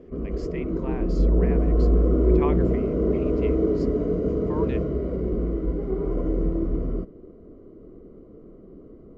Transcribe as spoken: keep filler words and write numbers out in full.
like stained glass, ceramics, photography, paintings, furniture.